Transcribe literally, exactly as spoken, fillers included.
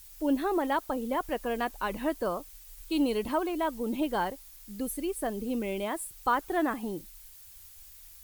पुन्हा मला पहिल्या प्रकरणात आढळतं की निर्ढावलेला गुन्हेगार दुसरी संधी मिळण्यास पात्र नाही.